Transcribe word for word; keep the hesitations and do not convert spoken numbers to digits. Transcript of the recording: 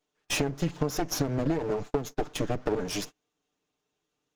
Je suis un petit Français de Saint-Malo en enfance torturé par l'injustice.